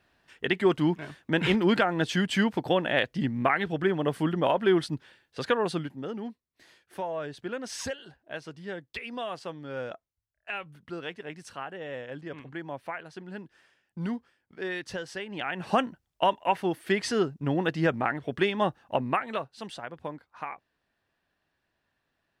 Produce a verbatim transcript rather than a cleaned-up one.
Ja, det gjorde du. Ja. Men inden udgangen af tyve tyve, på grund af de mange problemer, der fulgte med oplevelsen, så skal du altså lytte med nu. For øh, spillerne selv, altså de her gamere, som øh, er blevet rigtig, rigtig trætte af alle de her mm. problemer og fejl, har simpelthen nu øh, taget sagen i egen hånd om at få fikset nogle af de her mange problemer og mangler, som Cyberpunk har.